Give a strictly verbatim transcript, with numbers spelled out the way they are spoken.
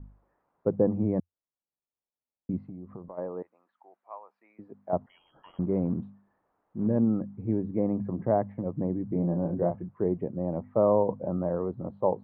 but then he ended up in T C U for violating school policies after games. And then he was gaining some traction of maybe being an undrafted free agent in the N F L, and there was an assault